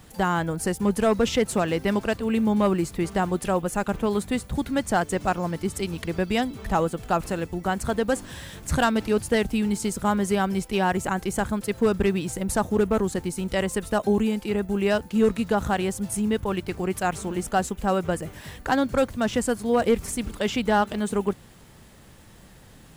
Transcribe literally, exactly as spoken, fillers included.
დაანონსეს. მოძრაობა შეცვალე დემოკრატიული მომავლისთვის და მოძრაობა საქართველოსთვის თხუთმეტ საათზე პარლამენტის წინ იკრიბებიან. გთავაზობთ გავრცელებულ განცხადებას. ცხრამეტი ოცდაერთი ივნისის ღამეზე ამნისტია არის ანტისახელმწიფოებრივი, ის ემსახურება რუსეთის ინტერესებს და ორიენტირებულია გიორგი გახარიას მძიმე პოლიტიკური წარსულის გასუფთავებაზე. კანონპროექტმა შესაძლოა ერთ სიბრტყეში დააყენოს როგორც